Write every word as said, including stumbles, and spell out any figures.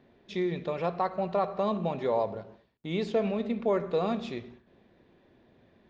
então já está contratando mão de obra. E isso é muito importante